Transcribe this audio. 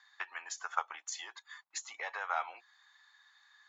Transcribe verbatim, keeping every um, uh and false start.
Umweltminister fabriziert, ist die Erderwärmung